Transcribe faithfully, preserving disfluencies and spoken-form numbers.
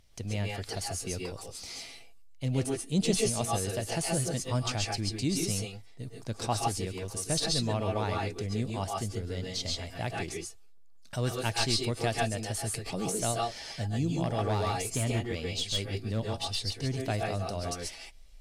demand for Tesla's vehicles. And what's, what's interesting also is that Tesla has been on track to reducing the, the cost of vehicles, especially the Model Y with their new Austin, Berlin, and Shanghai factories. I was actually forecasting that Tesla could probably sell a new Model Y standard range, right, with no options for thirty-five thousand dollars.